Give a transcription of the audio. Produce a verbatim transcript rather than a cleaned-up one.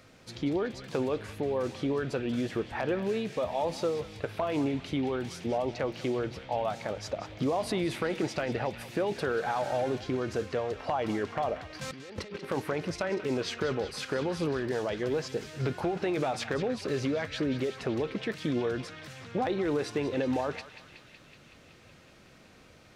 Keywords to look for keywords that are used repetitively, but also to find new keywords, long tail keywords, all that kind of stuff. You also use Frankenstein to help filter out all the keywords that don't apply to your product. You then take it from Frankenstein into Scribbles. Scribbles is where you're going to write your listing. The cool thing about Scribbles is you actually get to look at your keywords, write your listing, and it marks